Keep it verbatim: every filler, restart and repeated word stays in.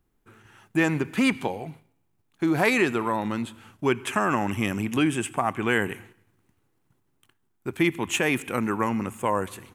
then the people who hated the Romans would turn on him. He'd lose his popularity. The people chafed under Roman authority.